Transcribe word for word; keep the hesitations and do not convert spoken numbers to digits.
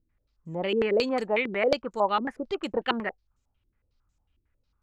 நிறைய இளைஞர்கள் வேலைக்கு போகாம சுத்திக்கிட்டு இருக்காங்க.